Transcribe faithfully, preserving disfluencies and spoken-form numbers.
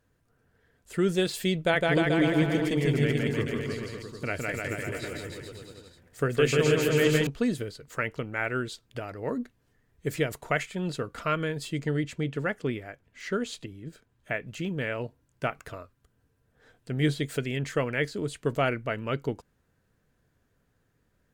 Through this feedback, back, we, back, we, we continue to make improvements. And I thank you. For additional information, please visit franklin matters dot org. If you have questions or comments, you can reach me directly at suresteve at gmail dot com. The music for the intro and exit was provided by Michael